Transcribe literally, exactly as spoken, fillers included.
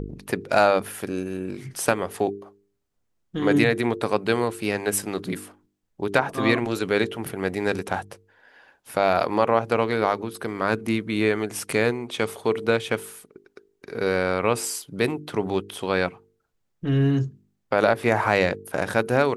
بتبقى في السما فوق. المدينة دي امم. متقدمة وفيها الناس النظيفة، وتحت اه. بيرموا زبالتهم في المدينة اللي تحت. فمرة واحدة راجل العجوز كان معدي بيعمل سكان، شاف خردة، شاف آه، راس بنت روبوت صغيرة، امم. فلقى فيها حياة فأخدها